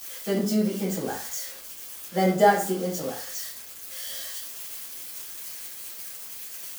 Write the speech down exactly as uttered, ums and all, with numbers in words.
then do the intellect. Then does the intellect.